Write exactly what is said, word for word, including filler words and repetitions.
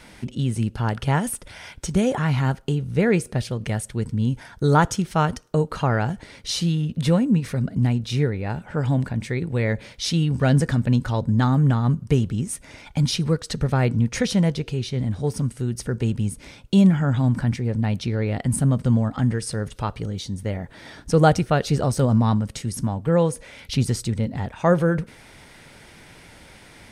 Easy podcast. Today I have a very special guest with me, Latifat Okara. She joined me from Nigeria, her home country, where she runs a company called Nom Nom Babies, and she works to provide nutrition education and wholesome foods for babies in her home country of Nigeria and some of the more underserved populations there. So Latifat, she's also a mom of two small girls. She's a student at Harvard.